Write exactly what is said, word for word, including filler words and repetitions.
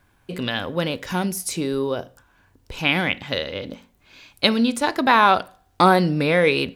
When it comes to parenthood. And when you talk about unmarried